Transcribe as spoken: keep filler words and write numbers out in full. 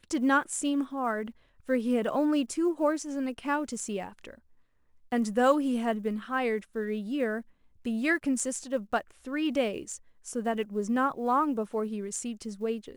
did not seem hard, for he had only two horses and a cow to see after. And though he had been hired for a year, the year consisted of but three days, so that it was not long before he received his wages.